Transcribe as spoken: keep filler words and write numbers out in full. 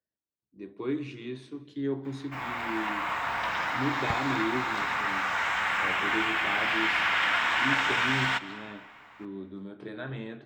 Depois disso que eu consegui mudar mesmo, assim, eh, ter resultados intensos, né, do do meu treinamento.